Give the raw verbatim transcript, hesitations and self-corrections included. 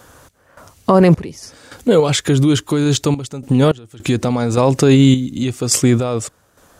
Ou nem por isso? Não, eu acho que as duas coisas estão bastante melhores. A fasquia está mais alta e, e a facilidade